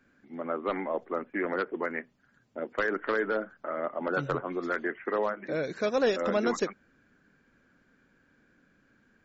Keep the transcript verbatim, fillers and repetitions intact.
منظم او پلان سي عملیات باندې فایل کړی ده. عملیات الحمدلله ډیر ښه روان دي. ښاغلی قمندان صاحب